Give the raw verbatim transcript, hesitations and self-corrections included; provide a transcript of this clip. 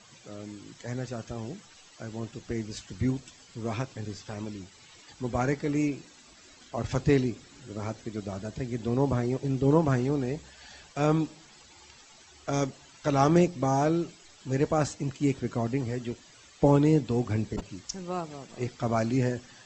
कहना चाहता हूँ, आई वॉन्ट टू पे दिस ट्रिब्यूट टू राहत एंड हिज फैमिली। मुबारक अली और फ़तेह अली राहत के जो दादा थे, ये दोनों भाइयों इन दोनों भाइयों ने um, uh, कलाम इकबाल, मेरे पास इनकी एक रिकॉर्डिंग है जो पौने दो घंटे की, वाह वाह, एक कवाली है